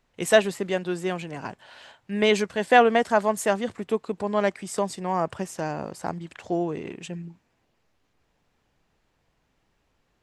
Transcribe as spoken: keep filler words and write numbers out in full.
Et ça, je sais bien doser en général. Mais je préfère le mettre avant de servir plutôt que pendant la cuisson, sinon après ça, ça imbibe trop et j'aime moins.